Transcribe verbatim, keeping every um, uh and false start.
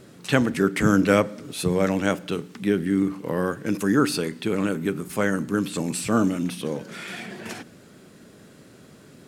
temperature turned up so I don't have to give you, or and for your sake too, I don't have to give the fire and brimstone sermon. So